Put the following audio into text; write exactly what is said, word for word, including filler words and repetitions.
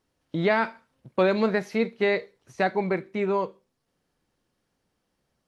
Y ya podemos decir que se ha convertido